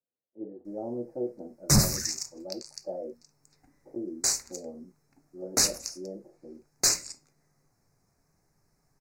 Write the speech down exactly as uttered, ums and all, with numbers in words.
It is the only treatment available for late-stage T form rhodopsiensis.